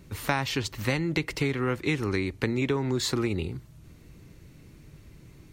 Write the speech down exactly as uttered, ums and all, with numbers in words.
the fascist then dictator of Italy, Benito Mussolini.